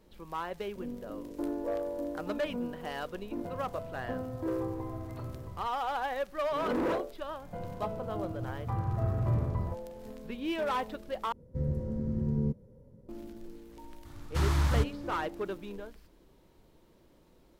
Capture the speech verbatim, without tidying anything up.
from my bay window, and the maiden hair beneath the rubber plants. I brought vulture, buffalo in the night. The year I took the eye, in its place I put a Venus.